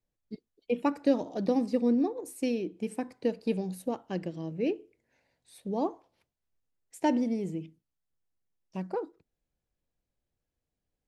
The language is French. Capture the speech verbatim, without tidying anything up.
Les facteurs d'environnement, c'est des facteurs qui vont soit aggraver, soit stabiliser. D'accord?